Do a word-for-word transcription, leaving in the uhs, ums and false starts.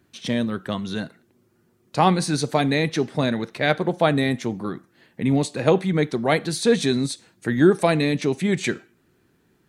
Chandler comes in. Thomas is a financial planner with Capital Financial Group, and he wants to help you make the right decisions for your financial future.